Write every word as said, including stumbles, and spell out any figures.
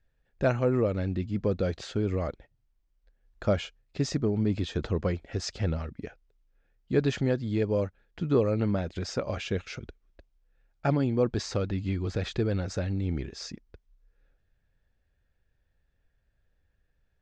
در حال رانندگی با دایتسوی رانه. کاش کسی به اون بگه چطور با این حس کنار بیاد. یادش میاد یه بار تو دوران مدرسه عاشق شده بود. اما این بار به سادگی گذشته به نظر نمی رسید.